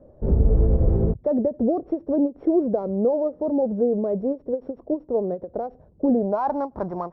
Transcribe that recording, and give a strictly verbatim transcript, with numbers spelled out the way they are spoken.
Когда творчество не чуждо, новая форма взаимодействия с искусством, на этот раз кулинарным, продемонстрировала